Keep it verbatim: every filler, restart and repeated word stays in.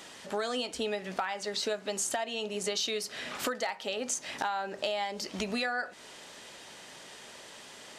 Brilliant team of advisors who have been studying these issues for decades, um, and the, we are